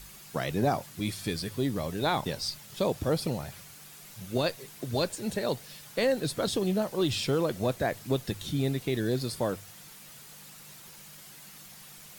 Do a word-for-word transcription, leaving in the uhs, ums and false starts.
write it out. We physically wrote it out. Yes. So personal life, what what's entailed, and especially when you're not really sure like what that what the key indicator is as far as